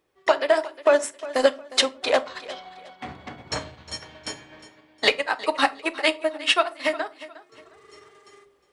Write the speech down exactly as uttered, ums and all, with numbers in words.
पंद्रह वर्ष की तरफ झुक गया भाई, लेकिन आपको भाई की प्रेम पर विश्वास है ना?